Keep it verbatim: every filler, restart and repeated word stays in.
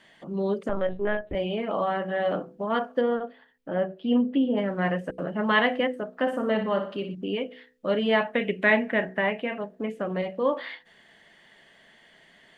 मोल समझना चाहिए। और अ, बहुत अ, कीमती है हमारा समय। हमारा क्या, सबका समय बहुत कीमती है। और ये आप पे डिपेंड करता है कि आप अपने समय को